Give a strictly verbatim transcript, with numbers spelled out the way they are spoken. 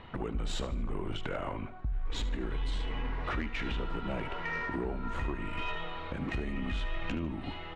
When the sun goes down, spirits, creatures of the night roam free, and things do